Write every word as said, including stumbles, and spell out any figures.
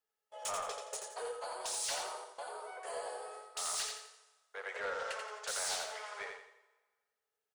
Uh. Uh. Baby girl, tell me how you feel.